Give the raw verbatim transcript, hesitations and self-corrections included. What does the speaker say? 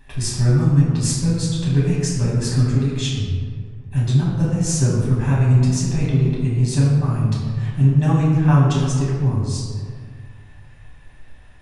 'Twas for a moment disposed to be vexed by this contradiction, and not the less so from having anticipated it in his own mind, and knowing how just it was.